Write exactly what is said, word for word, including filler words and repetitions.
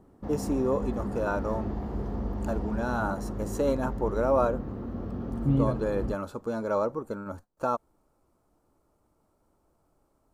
fallecido y nos quedaron algunas escenas por grabar. Mira. Donde ya no se podían grabar porque no estaba